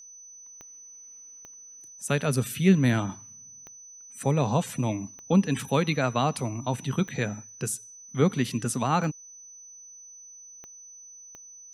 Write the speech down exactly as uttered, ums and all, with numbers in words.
Seid also vielmehr voller Hoffnung und in freudiger Erwartung auf die Rückkehr des wirklichen, des wahren